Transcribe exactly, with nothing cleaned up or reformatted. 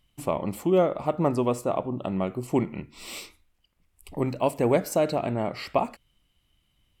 Und früher hat man sowas da ab und an mal gefunden. Und auf der Webseite einer Sparkasse